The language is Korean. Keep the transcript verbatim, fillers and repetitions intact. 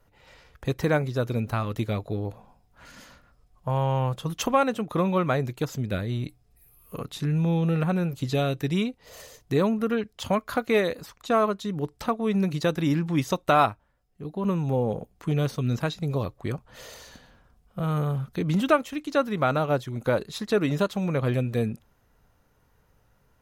베테랑 기자들은 다 어디 가고 어, 저도 초반에 좀 그런 걸 많이 느꼈습니다. 이 어, 질문을 하는 기자들이 내용들을 정확하게 숙지하지 못하고 있는 기자들이 일부 있었다. 요거는 뭐 부인할 수 없는 사실인 것 같고요. 어, 민주당 출입 기자들이 많아가지고, 그러니까 실제로 인사청문회 관련된